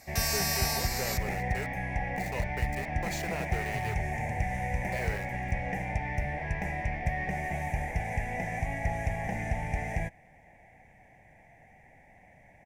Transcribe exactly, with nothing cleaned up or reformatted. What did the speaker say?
Sözü burada bırakıp sohbetin başına dönelim. Evet.